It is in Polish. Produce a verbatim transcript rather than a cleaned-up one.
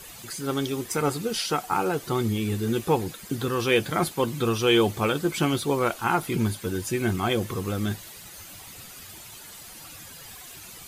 Akcyza będzie coraz wyższa, ale to nie jedyny powód. Drożeje transport, drożeją palety przemysłowe, a firmy spedycyjne mają problemy